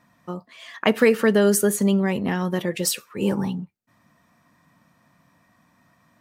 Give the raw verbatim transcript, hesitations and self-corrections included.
I pray for those listening right now that are just reeling.